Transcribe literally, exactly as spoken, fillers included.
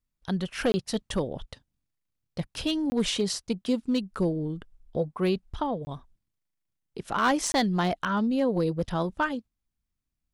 and the traitor thought, "The king wishes to give me gold or great power. If I send my army away without fight,